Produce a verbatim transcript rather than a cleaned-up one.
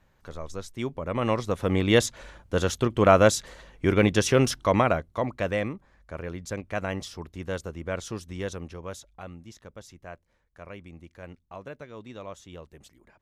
casals d'estiu per a menors de famílies desestructurades i organitzacions com ara Com Quedem, que realitzen cada any sortides de diversos dies amb joves amb discapacitat que reivindiquen el dret a gaudir de l'oci i el temps lliure.